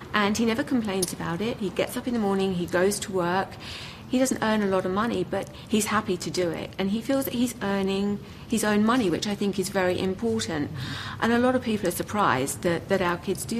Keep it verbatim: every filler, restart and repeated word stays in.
And he never complains about it. He gets up in the morning, he goes to work. He doesn't earn a lot of money, but he's happy to do it. And he feels that he's earning his own money, which I think is very important. And a lot of people are surprised that, that our kids do